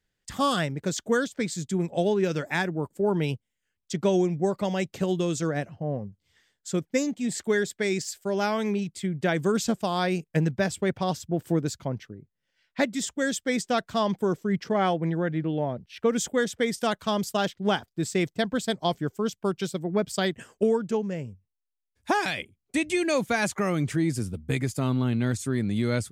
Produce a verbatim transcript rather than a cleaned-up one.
time, because Squarespace is doing all the other ad work for me, to go and work on my Killdozer at home. So thank you, Squarespace, for allowing me to diversify in the best way possible for this country. Head to squarespace dot com for a free trial when you're ready to launch. Go to squarespace dot com slash left to save ten percent off your first purchase of a website or domain. Hey, did you know Fast Growing Trees is the biggest online nursery in the U S